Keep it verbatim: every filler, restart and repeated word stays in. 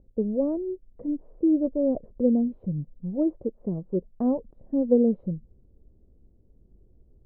The one conceivable explanation voiced itself without her volition.